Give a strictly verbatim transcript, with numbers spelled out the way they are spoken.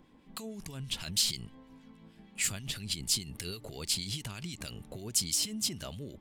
高端产品，全程引进德国及意大利等国际先进的木